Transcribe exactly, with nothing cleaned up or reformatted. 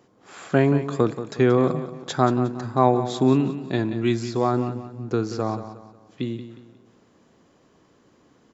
Frank Cloutier, Chan Hao Soon, and Ridzwan Dzafir.